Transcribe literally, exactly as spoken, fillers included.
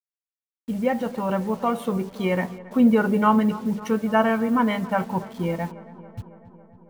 Il viaggiatore vuotò il suo bicchiere, quindi ordinò a Menicuccio di dare il rimanente al cocchiere.